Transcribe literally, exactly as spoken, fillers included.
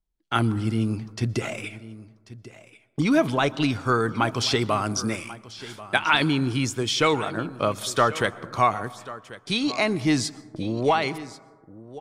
I'm reading today. You have likely heard Michael Chabon's name. I mean, he's the showrunner of Star Trek Picard. He and his wife